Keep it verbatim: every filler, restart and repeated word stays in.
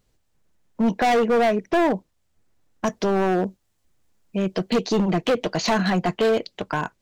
にかいぐらいと、あと、えっと、北京だけとか上海だけとか